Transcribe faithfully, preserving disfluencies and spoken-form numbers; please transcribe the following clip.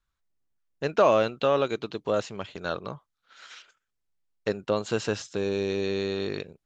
En todo, en todo lo que tú te puedas imaginar, ¿no? Entonces, este,